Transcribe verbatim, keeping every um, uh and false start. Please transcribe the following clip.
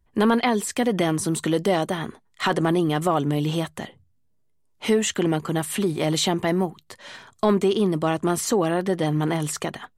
När man älskade den som skulle döda en hade man inga valmöjligheter. Hur skulle man kunna fly eller kämpa emot om det innebar att man sårade den man älskade?